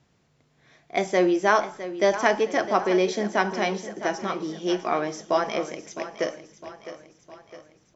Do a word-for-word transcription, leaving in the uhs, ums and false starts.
As a result, as a result the targeted the population targeted sometimes population does not behave or respond as expected.